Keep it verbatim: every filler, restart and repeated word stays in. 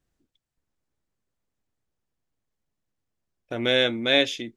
تمام ماشي.